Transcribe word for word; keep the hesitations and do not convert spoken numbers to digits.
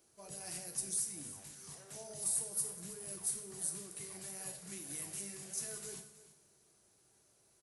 But I had to see all sorts of weird tools looking at me and interrogate.